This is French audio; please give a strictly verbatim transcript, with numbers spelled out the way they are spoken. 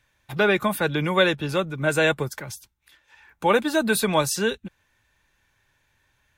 مرحبا بكم في هذا النوفيل épisode de Mazaya Podcast. Pour l'épisode de ce mois-ci,